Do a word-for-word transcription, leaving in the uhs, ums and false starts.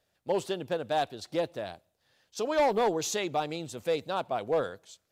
Most independent Baptists get that. So we all know we're saved by means of faith, not by works.